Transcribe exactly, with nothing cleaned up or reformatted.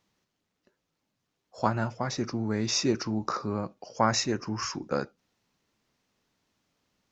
华南花蟹蛛为蟹蛛科花蟹蛛属的动物。